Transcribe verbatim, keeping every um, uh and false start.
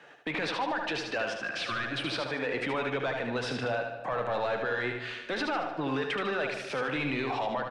Because Hallmark just does this, right? This was something that if you wanted to go back and listen to that part of our library, there's about literally like thirty new Hallmark